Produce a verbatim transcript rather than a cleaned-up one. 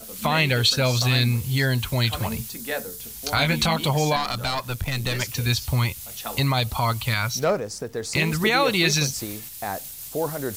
find ourselves in here in twenty twenty. I haven't talked a whole lot about the pandemic to this point in my podcast. Notice that there seems and the reality to be a frequency is, is at four hundred